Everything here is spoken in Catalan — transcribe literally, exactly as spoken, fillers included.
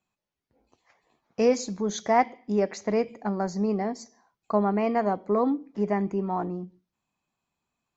És buscat i extret en les mines com a mena de plom i d'antimoni.